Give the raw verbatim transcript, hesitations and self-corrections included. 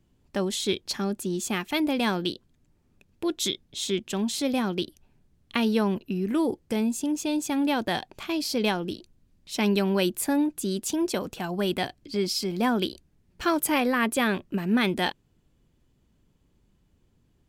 都是超级下饭的料理。不只是中式料理，爱用鱼露跟新鲜香料的泰式料理，善用味噌及清酒调味的日式料理，泡菜辣酱满满的。